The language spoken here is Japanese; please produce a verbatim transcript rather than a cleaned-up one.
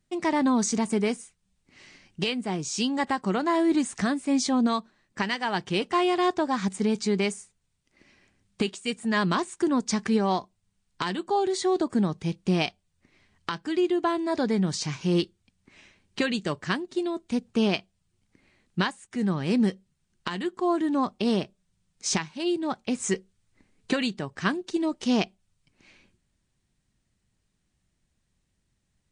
からのお知らせです。現在、新型コロナウイルス感染症の神奈川警戒アラートが発令中です。適切なマスクの着用、アルコール消毒の徹底、アクリル板などでの遮蔽、距離と換気の徹底、マスクの エム、アルコールの エー、遮蔽の エス、距離と換気の ケー、